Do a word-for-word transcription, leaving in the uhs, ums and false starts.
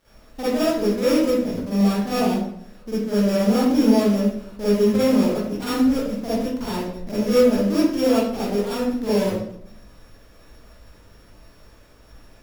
Herbert was very different from Marcel, who for their monthly morning was a journal of the ample aesthetic type and gave a good deal of trouble and floor.